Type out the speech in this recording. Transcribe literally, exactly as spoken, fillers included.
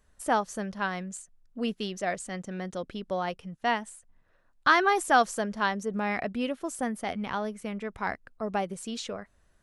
self sometimes. We thieves are sentimental people, I confess. I myself sometimes admire a beautiful sunset in Alexandra Park or by the seashore.